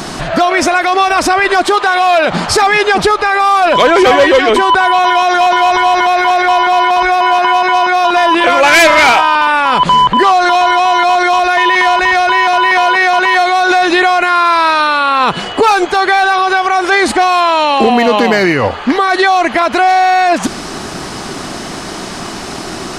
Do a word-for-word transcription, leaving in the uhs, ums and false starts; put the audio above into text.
Domi se la acomoda, Savinho chuta, gol. Savinho chuta, gol. Savinho chuta, gol, gol, gol, gol, gol, gol, gol, gol, gol, gol, gol, gol, gol, gol, gol del Girona. La guerra. Gol, gol, gol, gol, gol, ahí lío, lío, lío, lío, lío, lío, gol del Girona. ¿Cuánto queda, José Francisco? Un minuto y medio. Mallorca tres.